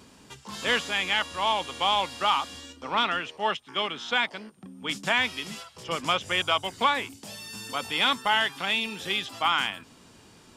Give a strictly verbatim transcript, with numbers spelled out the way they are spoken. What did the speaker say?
They're saying after all the ball dropped, the runner is forced to go to second. We tagged him, so it must be a double play. But the umpire claims he's fine.